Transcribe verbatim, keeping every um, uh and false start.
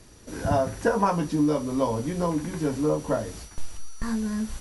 Uh, tell them how much you love the Lord. You know you just love Christ. I love